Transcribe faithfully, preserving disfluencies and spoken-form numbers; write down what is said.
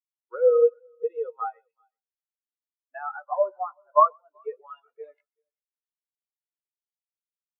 Rode video mic. Now, I've always wanted, I've always wanted to get one. I'm gonna